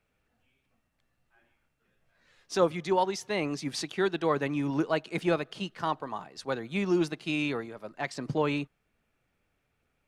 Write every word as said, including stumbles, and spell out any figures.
So if you do all these things, you've secured the door, then you, like if you have a key compromise, whether you lose the key or you have an ex-employee,